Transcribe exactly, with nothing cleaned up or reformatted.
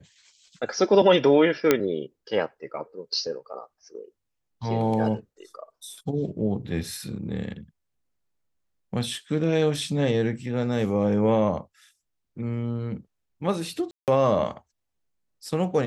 なんかそういう子供にどういうふうにケアっていうかアプローチしてるのかなってすごいあ気になるあ、っていうか。そうですね。まあ、宿題をしない、やる気がない場合は、うーん、まず一つは、その子に